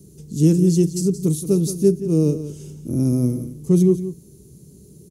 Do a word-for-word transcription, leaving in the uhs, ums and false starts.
жеріне жеткізіп дұрыстап істеп көзге